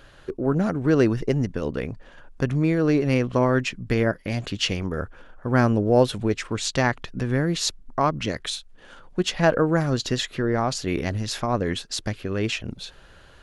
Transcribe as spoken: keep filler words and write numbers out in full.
were not really within the building, but merely in a large, bare antechamber, around the walls of which were stacked the very objects which had aroused his curiosity and his father's speculations.